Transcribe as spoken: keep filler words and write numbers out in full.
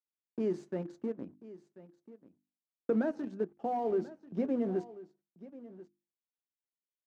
is thanksgiving. Is thanksgiving. The message that Paul is giving in this, giving in this